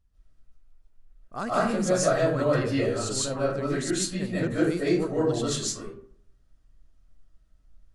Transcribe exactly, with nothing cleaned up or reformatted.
I confess I have no idea whether you're speaking in good faith or maliciously.